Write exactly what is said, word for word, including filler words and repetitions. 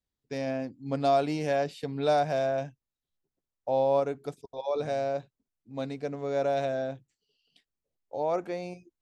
हैं, मनाली है, शिमला है, और कसौल है, मणिकर्ण वगैरह है, और कहीं